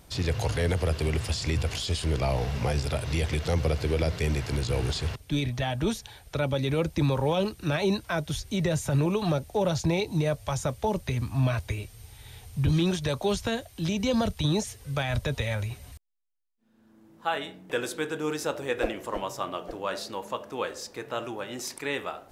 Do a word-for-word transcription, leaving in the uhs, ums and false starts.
Se le coordena para te facilita o processo lá mais dia que então para te atende tenes obras. Tuir dados trabalhador Timor-Roan nain atus ida sanulu mag orasne nia pasaporte mate. Domingos da Costa, Lídia Martins, B R T T L. Hai, telespectadores atau hedan informasi aktuais no faktuais, kita lua inscreva